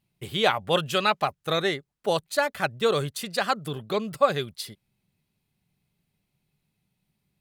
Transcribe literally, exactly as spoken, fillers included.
ଏହି ଆବର୍ଜନା ପାତ୍ରରେ ପଚା ଖାଦ୍ୟ ରହିଛି ଯାହା ଦୁର୍ଗନ୍ଧ ହେଉଛି।